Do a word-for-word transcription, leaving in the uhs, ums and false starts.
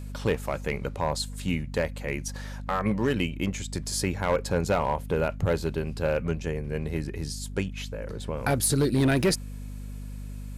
cliff, I think, the past few decades. I'm really interested to see how it turns out after that President uh, Moon Jae-in and his, his speech there as well. Absolutely, and I guess